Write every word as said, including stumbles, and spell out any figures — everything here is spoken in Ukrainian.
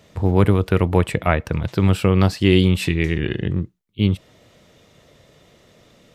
обговорювати робочі айтеми, тому що у нас є інші, інші